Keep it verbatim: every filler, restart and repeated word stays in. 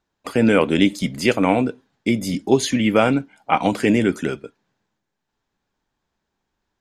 L'entraîneur de l'équipe d'Irlande, Eddie O'Sullivan, a entraîné le club.